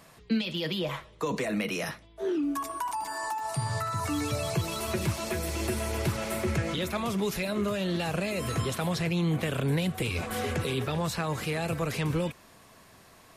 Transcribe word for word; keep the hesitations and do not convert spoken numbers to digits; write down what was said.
Mediodía. COPE Almería. Y estamos buceando en la red, y estamos en internet. Y vamos a ojear, por ejemplo,